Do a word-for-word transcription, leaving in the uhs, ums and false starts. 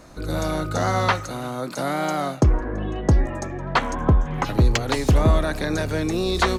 Ga, ga, ga, ga. Everybody flawed, I can never need you.